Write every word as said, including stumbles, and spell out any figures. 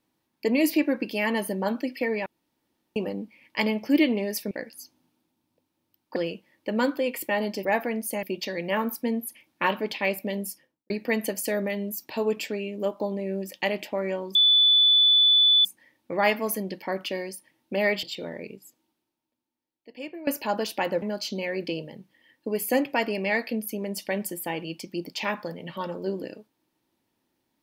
The newspaper began as a monthly periodical and included news from members. Gradually, the monthly expanded to Reverend Sam feature announcements, advertisements, reprints of sermons, poetry, local news, editorials, arrivals and departures, marriage obituaries. The paper was published by the Miltonary Damon, who was sent by the American Seamen's Friends Society to be the chaplain in Honolulu.